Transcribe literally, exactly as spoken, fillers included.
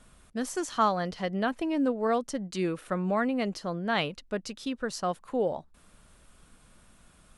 Missus Holland had nothing in the world to do from morning until night but to keep herself cool.